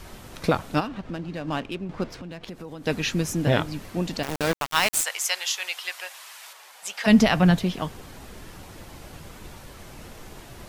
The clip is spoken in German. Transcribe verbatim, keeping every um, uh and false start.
Klar. Ja, hat man die da mal eben kurz von der Klippe runtergeschmissen. Da ja. Sie wohnte da in Leuwe-Heiß, da ist ja eine schöne Klippe. Sie könnte aber natürlich auch